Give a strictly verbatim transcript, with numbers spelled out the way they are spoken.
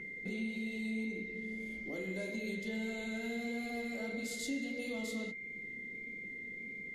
والذي جاء بالصدق وصدق